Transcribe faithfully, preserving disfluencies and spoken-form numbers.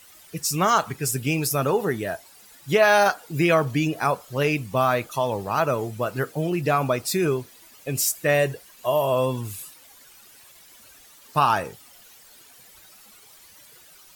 It's not, because the game is not over yet. Yeah, they are being outplayed by Colorado, but they're only down by two instead of five.